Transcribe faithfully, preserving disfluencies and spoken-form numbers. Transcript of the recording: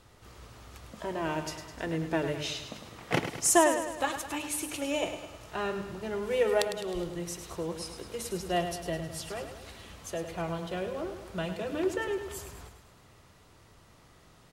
and add and embellish. So that's basically it. Um, we're going to rearrange all of this, of course, but this was there to demonstrate. So Caroline Jerry one, Mango Mosaics.